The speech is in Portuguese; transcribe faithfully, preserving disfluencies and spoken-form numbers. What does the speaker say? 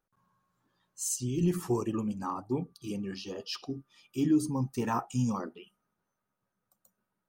Se ele for iluminado e energético, ele os manterá em ordem.